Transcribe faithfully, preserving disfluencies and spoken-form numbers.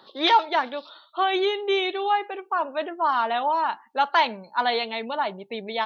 เยี่ยม อยากดู เฮ้ย ยินดีด้วย เป็นฝั่งเป็นฝาแล้วอะ แล้วแต่งอะไรยังไง เมื่อไหร่ มีธีมหรือยัง?